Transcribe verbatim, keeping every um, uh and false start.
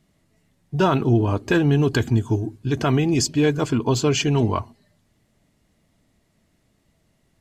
Dan huwa terminu tekniku li ta' min jispjega fil-qosor x'inhuwa.